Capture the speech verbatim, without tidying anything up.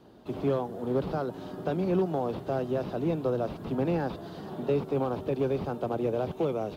Universal. También el humo está ya saliendo de las chimeneas de este monasterio de Santa María de las Cuevas.